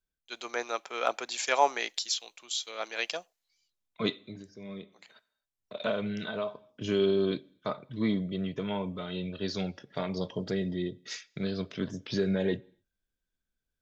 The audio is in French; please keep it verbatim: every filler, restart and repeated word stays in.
de domaines un peu, un peu différents, mais qui sont tous euh, américains? Oui, exactement, oui. Ok. Euh, alors, je, enfin, oui, bien évidemment, ben, il y a une raison, enfin, dans un premier temps, il y a des, une raison plus, plus analytique